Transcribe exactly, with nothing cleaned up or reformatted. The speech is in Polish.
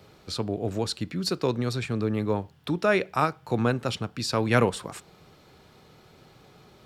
ze sobą o włoskiej piłce, to odniosę się do niego tutaj, a komentarz napisał Jarosław.